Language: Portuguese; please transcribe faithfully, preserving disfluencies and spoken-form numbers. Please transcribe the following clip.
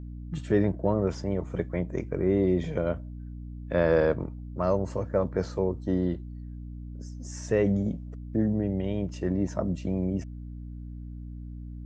de vez em quando, assim, eu frequento a igreja, é, mas eu não sou aquela pessoa que segue firmemente ali, sabe, de missa.